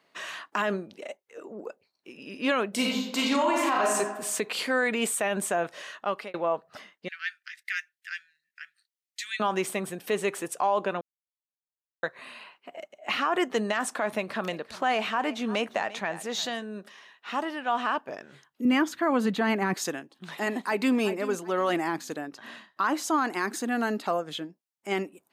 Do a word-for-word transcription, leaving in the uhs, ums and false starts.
Um, you know, did did you always have a se- security sense of, okay, well, you know, I'm, I've got, I'm, I'm doing all these things in physics. It's all going to work. How did the NASCAR thing come into play? How did you make that transition? How did it all happen? NASCAR was a giant accident. And I do mean I it was literally an accident. I saw an accident on television, and